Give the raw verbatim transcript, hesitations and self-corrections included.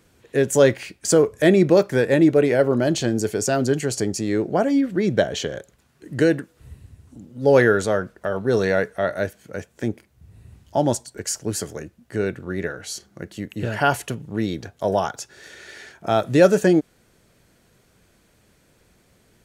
It's like, so any book that anybody ever mentions, if it sounds interesting to you, why don't you read that shit? Good lawyers are, are really, I, I, I think almost exclusively good readers. Like you, you yeah. have to read a lot. Uh, the other thing,